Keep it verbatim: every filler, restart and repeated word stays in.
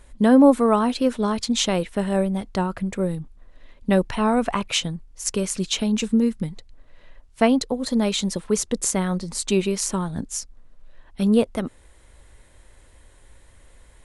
No more variety of light and shade for her in that darkened room. No power of action, scarcely change of movement. Faint alternations of whispered sound and studious silence. And yet that